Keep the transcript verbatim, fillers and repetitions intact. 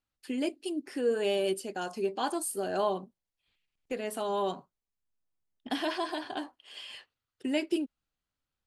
블랙핑크에 제가 되게 빠졌어요. 그래서 블랙핑크